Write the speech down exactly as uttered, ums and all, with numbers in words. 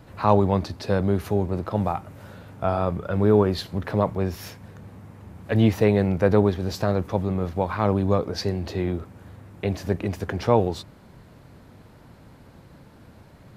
how we wanted to move forward with the combat. Um, and we always would come up with a new thing, and there'd always be the standard problem of, well, how do we work this into, into, the, into the controls?